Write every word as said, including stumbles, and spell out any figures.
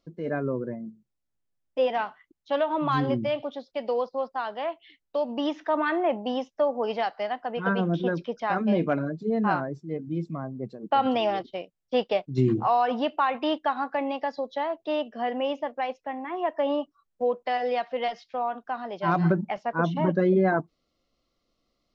तो तेरह लोग रहेंगे। तेरह। चलो हम मान लेते हैं, कुछ उसके दोस्त वोस्त आ गए तो बीस का मान ले, बीस तो हो ही जाते हैं ना कभी हाँ कभी खींच मतलब खिंचा कम के। नहीं पड़ना चाहिए ना, हाँ, इसलिए बीस मान के चलते कम हैं, नहीं होना चलिए। चाहिए, ठीक है। जी। और ये पार्टी कहाँ करने का सोचा है, कि घर में ही सरप्राइज करना है या कहीं होटल या फिर रेस्टोरेंट, कहाँ ले आप जाना है, बत, ऐसा आप कुछ है? बताइए आप।